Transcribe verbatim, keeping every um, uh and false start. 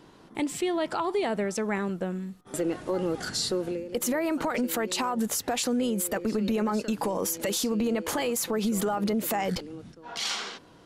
and feel like all the others around them. It's very important for a child with special needs that we would be among equals, that he will be in a place where he's loved and fed.